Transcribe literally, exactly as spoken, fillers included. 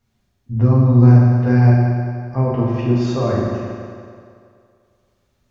Don't let that out of your sight.